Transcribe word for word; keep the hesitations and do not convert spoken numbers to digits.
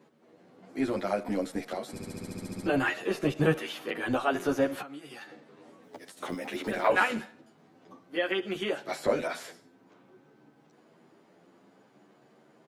Wieso unterhalten wir uns nicht draußen? Nein, nein, ist nicht nötig. Wir gehören doch alle zur selben Familie. Jetzt komm endlich mit raus. Nein! Wir reden hier. Was soll das?